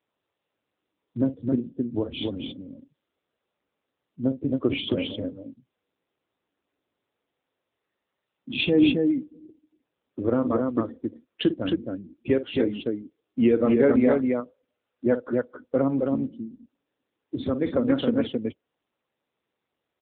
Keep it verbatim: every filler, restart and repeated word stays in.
Nothing worshiping. Nothing kościelnym. Dzisiaj w ramach, w ramach tych czytań, czytań pierwszej, pierwszej i Ewangelia, Ewangelia jak, jak ram, ramki zamyka nasze, nasze myśli.